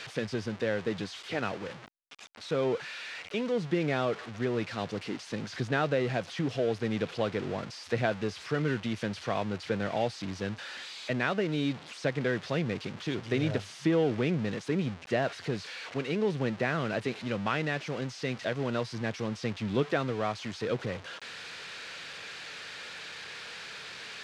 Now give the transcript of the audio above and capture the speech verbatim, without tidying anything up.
offense isn't there, they just cannot win. So Ingles being out really complicates things because now they have two holes they need to plug at once. They have this perimeter defense problem that's been there all season. And now they need secondary playmaking too. They yeah. need to fill wing minutes. They need depth because when Ingles went down, I think, you know, my natural instinct, everyone else's natural instinct, you look down the roster, you say, okay,